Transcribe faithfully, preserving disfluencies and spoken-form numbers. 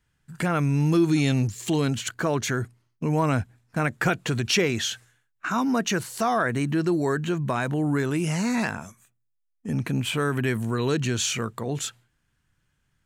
kind of movie-influenced culture, we want to kind of cut to the chase. How much authority do the words of Bible really have in conservative religious circles?